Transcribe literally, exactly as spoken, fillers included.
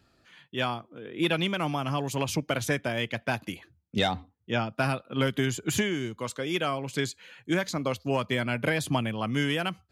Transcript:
Ja Ida nimenomaan halusi olla supersetä eikä täti. Ja, ja tähän löytyy syy, koska Ida on ollut siis yhdeksäntoistavuotiaana Dressmanilla myyjänä.